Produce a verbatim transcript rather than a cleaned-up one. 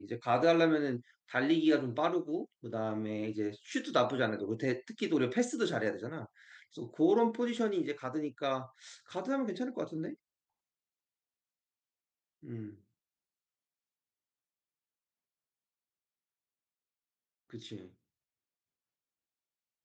이제 가드 하려면은 달리기가 좀 빠르고 그다음에 이제 슛도 나쁘지 않아도 그 대 특히 또 우리가 패스도 잘해야 되잖아. 그래서 고런 포지션이 이제 가드니까 가드 하면 괜찮을 것 같은데? 음. 그치.